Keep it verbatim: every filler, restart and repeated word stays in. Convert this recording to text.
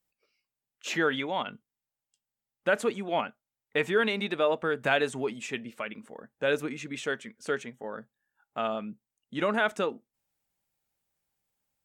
cheer you on. That's what you want. If you're an indie developer, that is what you should be fighting for. That is what you should be searching searching for. Um, you don't have to